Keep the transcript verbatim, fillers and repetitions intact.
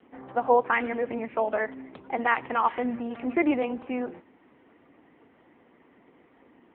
the whole time you're moving your shoulder, and that can often be contributing to